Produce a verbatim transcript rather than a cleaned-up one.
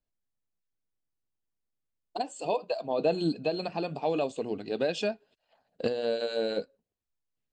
بس اهو ده، ما هو ده ال- ده اللي انا حاليا بحاول اوصله لك يا باشا. آه،